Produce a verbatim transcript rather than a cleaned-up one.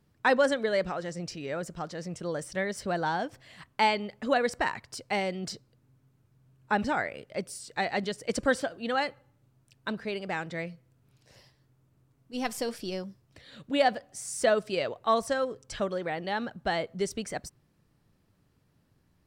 I wasn't really apologizing to you. I was apologizing to the listeners who I love and who I respect. And I'm sorry. It's, I, I just, it's a personal, you know what? I'm creating a boundary. We have so few. We have so few. Also, totally random, but this week's episode